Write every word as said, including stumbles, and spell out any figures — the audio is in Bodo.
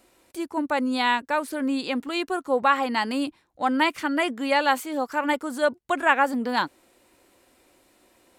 आइ.टि. कम्पानिया गावसोरनि एमप्ल'यिफोरखौ बाहायनानै अननाय खान्नाय गैयालासे होखारनायखौ जोबोद रागा जोंदों आं।